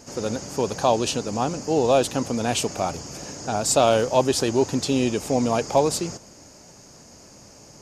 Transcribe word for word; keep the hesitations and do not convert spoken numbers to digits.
for the, for the coalition at the moment. All of those come from the National Party. Uh, so obviously we'll continue to formulate policy.